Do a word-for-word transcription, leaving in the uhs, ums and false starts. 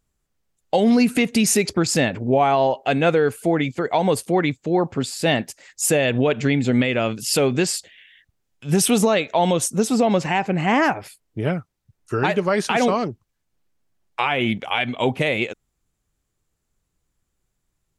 Only fifty-six percent, while another forty-three, almost forty-four percent said what dreams are made of. So this, this was like almost, this was almost half and half. Yeah. Very I, divisive I song. I, I'm okay.